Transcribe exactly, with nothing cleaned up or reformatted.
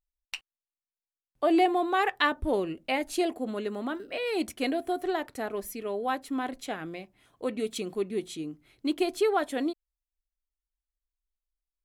Olemo mar apple e achiel kuom olemo mamit kendo thoth laktar osiro wach mar chame odiochieng' kodiochieng' nikech iwacho ni